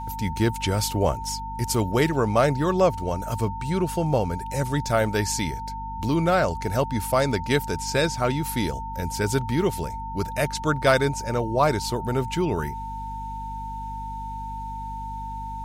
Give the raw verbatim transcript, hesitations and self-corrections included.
If you give just once, it's a way to remind your loved one of a beautiful moment every time they see it. Blue Nile can help you find the gift that says how you feel and says it beautifully, with expert guidance and a wide assortment of jewelry.